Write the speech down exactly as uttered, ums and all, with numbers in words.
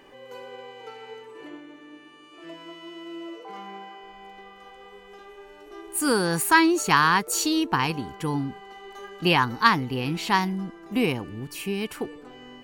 自三峡七百里中，两岸连山略无缺处。